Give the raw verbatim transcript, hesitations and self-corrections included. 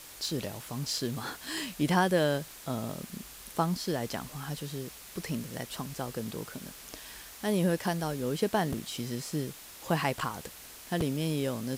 治疗方式嘛，以他的呃方式来讲的话，他就是不停的在创造更多可能。那你会看到有一些伴侣其实是会害怕的，它里面也有那